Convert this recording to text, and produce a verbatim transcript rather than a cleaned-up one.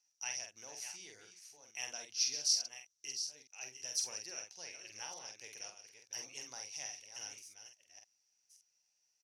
I had no fear, and I just, it's, I, that's what I did. I played it, and now when I pick it up, I'm in my head, and I'm